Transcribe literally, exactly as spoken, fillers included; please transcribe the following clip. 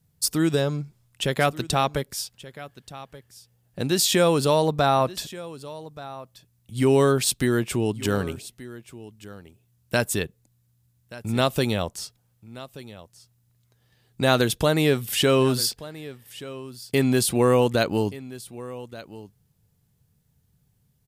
through them, check out the topics. Check out the topics. And this show is all about This show is all about your spiritual journey. Your spiritual journey. That's it. That's Nothing it. else. Nothing else. Now there's plenty of shows there's plenty of shows in this world that will in this world that will